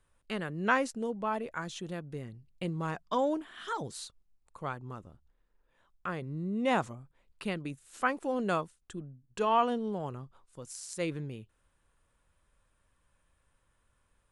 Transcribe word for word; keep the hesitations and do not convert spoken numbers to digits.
And a nice nobody I should have been in my own house, cried Mother. I never can be thankful enough to darling Lorna for saving me.